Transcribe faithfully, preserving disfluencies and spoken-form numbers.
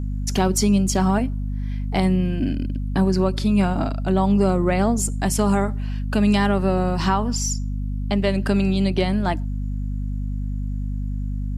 scouting in Tiaroy, and I was walking uh, along the rails. I saw her coming out of a house and then coming in again, like